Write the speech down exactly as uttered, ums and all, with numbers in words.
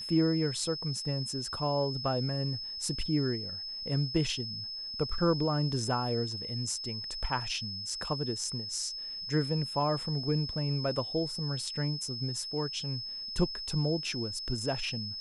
inferior circumstances called by men superior, ambition, the purblind desires of instinct, passions, covetousness, driven far from Gwynplaine by the wholesome restraints of misfortune, took tumultuous possession